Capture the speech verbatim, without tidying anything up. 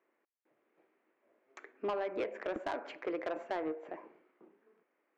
Молодец, красавчик или красавица?